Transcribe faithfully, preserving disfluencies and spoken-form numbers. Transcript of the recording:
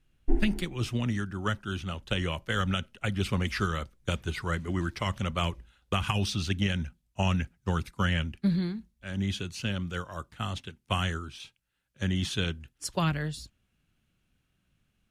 I think it was one of your directors, and I'll tell you off air. I'm not. I just want to make sure I've got this right. But we were talking about the houses again on North Grand, mm-hmm. and he said, "Sam, there are constant fires." And he said, "Squatters."